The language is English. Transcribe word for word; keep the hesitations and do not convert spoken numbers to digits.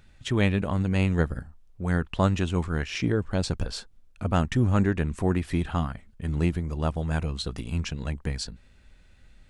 situated on the main river, where it plunges over a sheer precipice, about two hundred forty feet high, in leaving the level meadows of the ancient lake basin.